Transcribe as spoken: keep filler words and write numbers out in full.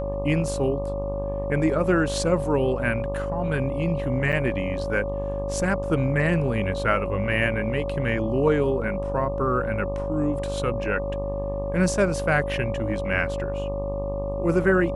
insult, and the other several and common inhumanities that sap the manliness out of a man and make him a loyal and proper and approved subject and a satisfaction to his masters, or the very